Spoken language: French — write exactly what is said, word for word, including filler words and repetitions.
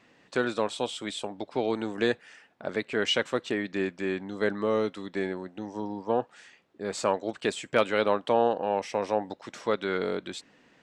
Beatles dans le sens où ils sont beaucoup renouvelés avec euh, chaque fois qu'il y a eu des, des nouvelles modes ou des ou de nouveaux mouvements. euh, C'est un groupe qui a super duré dans le temps en changeant beaucoup de fois de, de style.